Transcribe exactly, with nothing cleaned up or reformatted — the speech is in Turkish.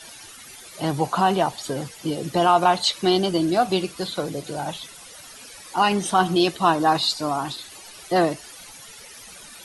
E, vokal yaptı. E, beraber çıkmaya ne deniyor? Birlikte söylediler. Aynı sahneyi paylaştılar. Evet.